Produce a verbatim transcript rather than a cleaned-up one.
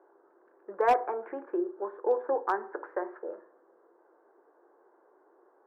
That entreaty was also unsuccessful.